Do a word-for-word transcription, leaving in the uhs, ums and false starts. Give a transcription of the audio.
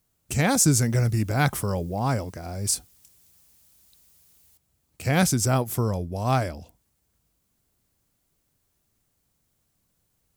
Cass isn't going to be back for a while, guys. Cass is out for a while.